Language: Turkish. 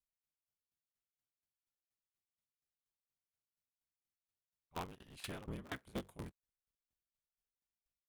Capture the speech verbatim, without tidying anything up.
Abi işe yaramayı bırak, bize Covid